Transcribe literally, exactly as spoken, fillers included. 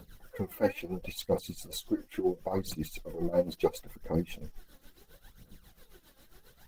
confession discusses the scriptural basis of a man's justification.